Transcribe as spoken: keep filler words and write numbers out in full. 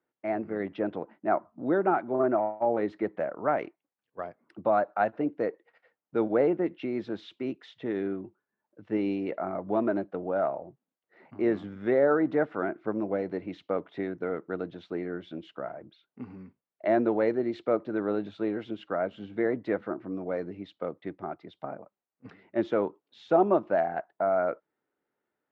and very gentle. Now, we're not going to always get that right. Right. But I think that the way that Jesus speaks to the uh, woman at the well mm-hmm. is very different from the way that he spoke to the religious leaders and scribes. Mm-hmm. And the way that he spoke to the religious leaders and scribes was very different from the way that he spoke to Pontius Pilate. Mm-hmm. And so some of that, uh,